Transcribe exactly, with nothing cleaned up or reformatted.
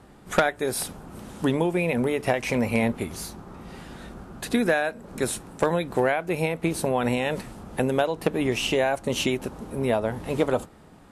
practice removing and reattaching the handpiece. To do that, just firmly grab the handpiece in one hand and the metal tip of your shaft and sheath in the other, and give it a